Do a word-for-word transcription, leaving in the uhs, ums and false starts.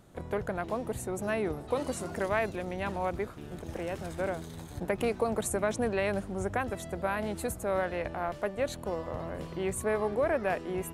Только на конкурсе узнаю. Конкурс открывает для меня молодых. Это приятно, здорово. Такие конкурсы важны для юных музыкантов, чтобы они чувствовали поддержку и своего города, и